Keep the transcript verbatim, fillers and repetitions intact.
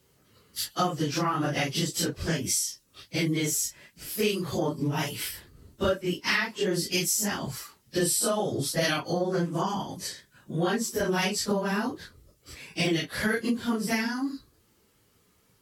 of the drama that just took place in this thing called life. But the actors itself, the souls that are all involved, once the lights go out and the curtain comes down,